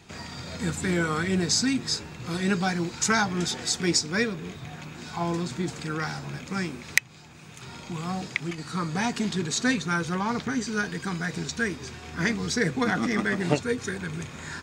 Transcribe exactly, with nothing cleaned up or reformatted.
If there are any seats or anybody traveling space available, all those people can ride on that plane. Well, when you come back into the States, now there's a lot of places out there come back in the States. I ain't gonna say where I came back in the States at.